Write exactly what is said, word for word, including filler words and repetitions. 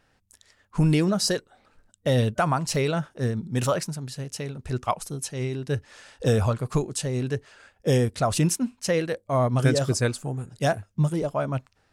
Hun nævner selv, øh, der er mange taler. Øh, Mette Frederiksen, som vi sagde, talte, Pelle Dragsted talte, øh, Holger K. talte, øh, Claus Jensen talte, og Maria, ja, Maria Reumert